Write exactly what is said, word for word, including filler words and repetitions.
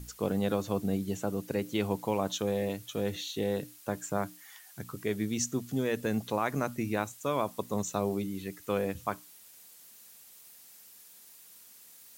skôr nerozhodne, ide sa do tretieho kola, čo je, čo ešte tak sa ako keby vystupňuje ten tlak na tých jazdcov a potom sa uvidí, že kto je fakt